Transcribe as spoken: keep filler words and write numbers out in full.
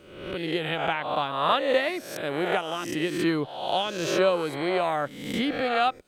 Getting hit back by Monday, and we've got a lot to get to on the show as we are keeping up